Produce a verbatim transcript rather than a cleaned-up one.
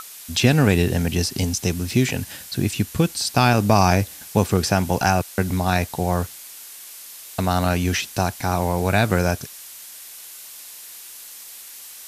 generated images in Stable Diffusion. So if you put style by, well, for example, Alfred, Mike, or Amano Yoshitaka, or whatever that